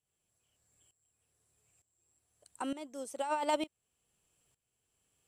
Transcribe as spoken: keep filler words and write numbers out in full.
अब मैं दूसरा वाला भी